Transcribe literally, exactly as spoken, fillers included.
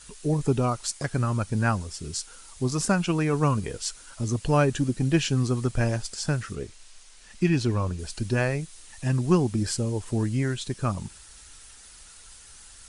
orthodox economic analysis was essentially erroneous as applied to the conditions of the past century. It is erroneous today and will be so for years to come.